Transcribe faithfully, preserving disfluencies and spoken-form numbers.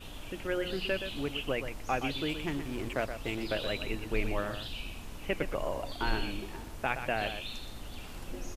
relationship, which, like, obviously can be interesting, but, like, is way more typical. Um, the fact that